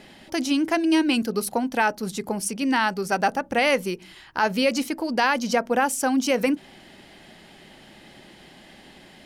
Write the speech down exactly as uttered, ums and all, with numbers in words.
de encaminhamento dos contratos de consignados à Dataprev, havia dificuldade de apuração de eventos